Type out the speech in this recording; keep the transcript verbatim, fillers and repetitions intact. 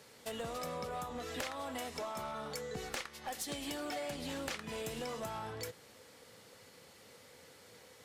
Hello, I'm a pione qua. I tell you, you, you,